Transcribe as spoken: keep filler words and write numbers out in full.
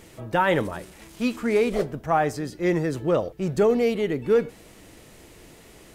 dynamite. He created the prizes in his will. He donated a good